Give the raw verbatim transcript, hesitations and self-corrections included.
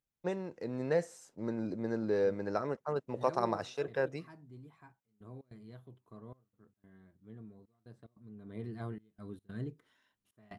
من إن الناس من ال من ال من اللي عملت عملت مقاطعة مع ولو الشركة في دي حد ليه حق إن هو ياخد قرار آآ من الموضوع ده سواء من جماهير الأهلي أو الزمالك، ف